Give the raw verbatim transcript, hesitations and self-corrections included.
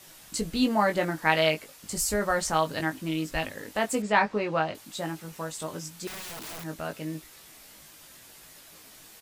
to be more democratic, to serve ourselves and our communities better. That's exactly what Jennifer Forstall is doing in her book. And